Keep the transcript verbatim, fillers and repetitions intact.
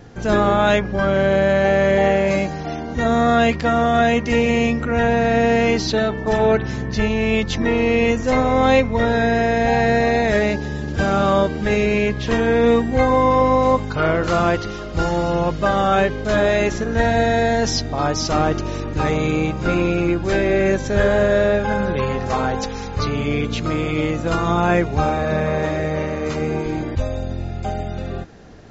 Thy way, Thy guiding grace support, teach me Thy way. Help me to walk aright, more by faith, less by sight. Lead me with heavenly light, teach me Thy way.